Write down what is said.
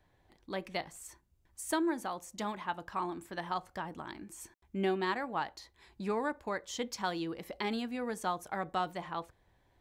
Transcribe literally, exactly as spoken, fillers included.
like this. Some results don't have a column for the health guidelines. No matter what, your report should tell you if any of your results are above the health